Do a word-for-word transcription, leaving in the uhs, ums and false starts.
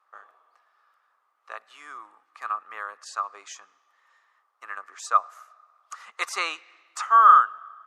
that you cannot merit salvation in and of yourself. It's a turn